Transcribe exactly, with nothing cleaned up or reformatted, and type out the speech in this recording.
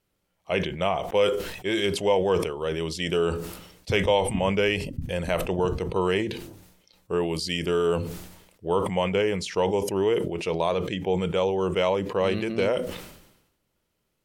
I did not, but it, it's well worth it, right? It was either take off Monday and have to work the parade, or it was either work Monday and struggle through it, which a lot of people in the Delaware Valley probably mm-hmm. did that,